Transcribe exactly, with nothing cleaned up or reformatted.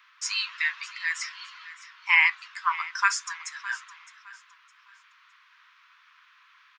received them because he had become accustomed to them.